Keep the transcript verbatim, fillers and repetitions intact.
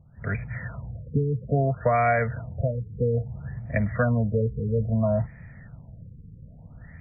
School School five, Postal, and Friendly Ghost Original.